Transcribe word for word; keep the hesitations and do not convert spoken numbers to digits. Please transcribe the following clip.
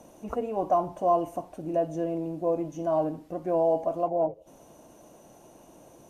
riferivo tanto al fatto di leggere in lingua originale, proprio parlavo.